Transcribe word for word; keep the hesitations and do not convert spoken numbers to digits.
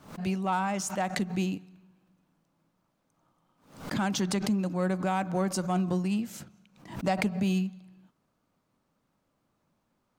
be lies, that could be contradicting the word of God, words of unbelief. That could be